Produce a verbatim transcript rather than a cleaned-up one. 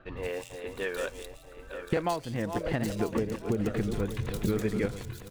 in here to do it. Get Miles in here and pretend that we're, we're looking to do a video.